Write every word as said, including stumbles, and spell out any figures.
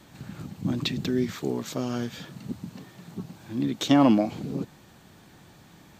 One, two, three, four, five. I need to count them all.